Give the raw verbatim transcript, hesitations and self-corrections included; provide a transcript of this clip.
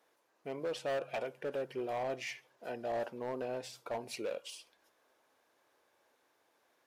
Members are elected at large and are known as councillors.